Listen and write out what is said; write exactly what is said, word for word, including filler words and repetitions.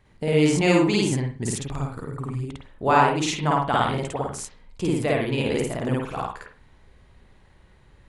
There is no reason, Mister Parker agreed, why we should not dine at once. 'Tis very nearly seven o'clock.